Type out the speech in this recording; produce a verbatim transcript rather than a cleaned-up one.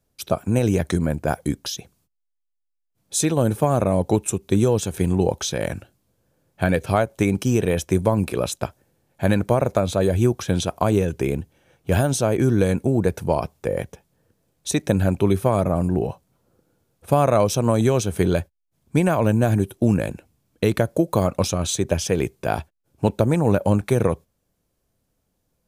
neljäkymmentäyksi. Silloin Faarao kutsutti Joosefin luokseen. Hänet haettiin kiireesti vankilasta, hänen partansa ja hiuksensa ajeltiin, ja hän sai ylleen uudet vaatteet. Sitten hän tuli Faaraon luo. Faarao sanoi Joosefille, minä olen nähnyt unen, eikä kukaan osaa sitä selittää, mutta minulle on kerrottu.